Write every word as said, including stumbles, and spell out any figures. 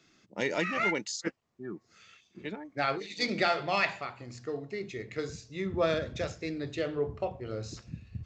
I, I never went to school with you, did I? No, you didn't go to my fucking school, did you? Because you were just in the general populace